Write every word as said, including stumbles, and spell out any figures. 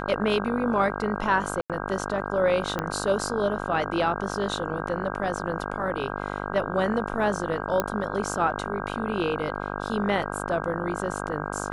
It may be remarked in passing that this declaration so solidified the opposition within the president's party that when the president ultimately sought to repudiate it, he met stubborn resistance.